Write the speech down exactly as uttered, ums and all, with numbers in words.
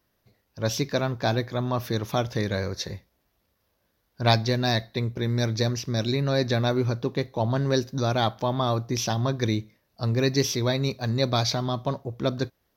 રસીકરણ કાર્યક્રમમાં ફેરફાર થઈ રહ્યો છે. રાજ્યના એક્ટિંગ પ્રીમિયર જેમ્સ મેર્લિનોએ જણાવ્યું હતું કે કોમનવેલ્થ દ્વારા આપવામાં આવતી સામગ્રી અંગ્રેજી સિવાયની અન્ય ભાષામાં પણ ઉપલબ્ધ